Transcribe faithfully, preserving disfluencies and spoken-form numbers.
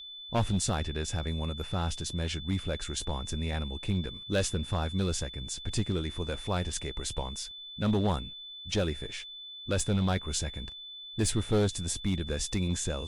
often cited as having one of the fastest measured reflex response in the animal kingdom, less than five milliseconds, particularly for their flight escape response. Number one. Jellyfish. Less than a microsecond. This refers to the speed of their stinging cells